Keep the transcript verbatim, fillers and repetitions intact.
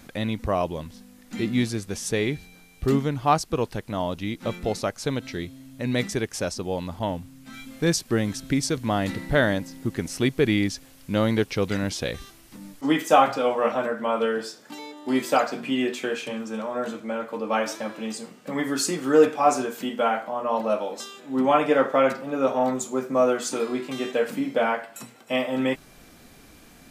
any problems. It uses the safe, proven hospital technology of pulse oximetry and makes it accessible in the home. This brings peace of mind to parents who can sleep at ease knowing their children are safe. We've talked to over one hundred mothers. We've talked to pediatricians and owners of medical device companies, and we've received really positive feedback on all levels. We want to get our product into the homes with mothers so that we can get their feedback and, and make